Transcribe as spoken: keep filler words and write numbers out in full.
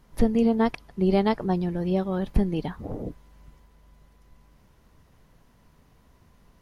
Agertzen direnak, direnak baino lodiago agertzen dira.